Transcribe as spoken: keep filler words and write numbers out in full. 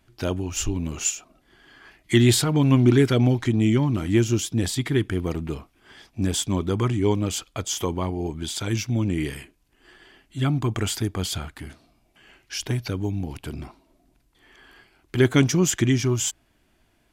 tavo sūnus. Ir į savo numylėtą mokinį Joną Jėzus nesikreipė vardu, nes nuo dabar Jonas atstovavo visai žmonijai. Jam paprastai pasakė, štai tavo motina. Prie kančios kryžiaus